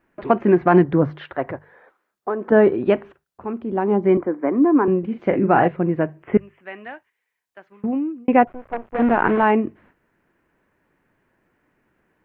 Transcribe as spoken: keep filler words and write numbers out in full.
Trotzdem, es war eine Durststrecke. Und äh, jetzt kommt die lang ersehnte Wende. Man liest ja überall von dieser Zinswende. Das Volumen negativ funktionierender Anleihen